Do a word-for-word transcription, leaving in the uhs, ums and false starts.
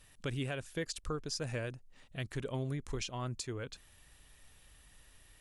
but he had a fixed purpose ahead and could only push on to it.